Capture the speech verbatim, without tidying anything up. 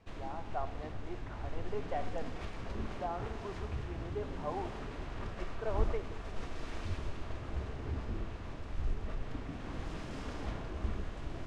या सामन्यातले घाणेरडे टॅकल जाणून बुजून गेलेले भाऊ मित्र होते.